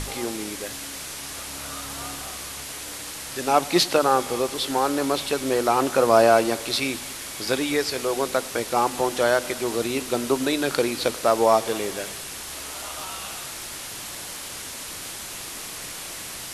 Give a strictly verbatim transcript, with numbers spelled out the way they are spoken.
की उम्मीद है। जनाब किस तरह हज़रत उस्मान ने मस्जिद में ऐलान करवाया या किसी ज़रिए से लोगों तक पैगाम पहुंचाया कि जो गरीब गंदम नहीं न खरीद सकता वो आके ले जाए?